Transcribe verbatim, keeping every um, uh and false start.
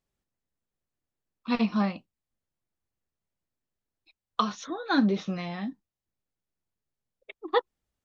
はいはい。あ、そうなんですね。